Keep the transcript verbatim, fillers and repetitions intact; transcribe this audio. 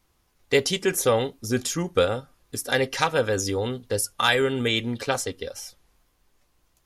Der Titelsong "The Trooper" ist eine Coverversion des Iron-Maiden-Klassikers.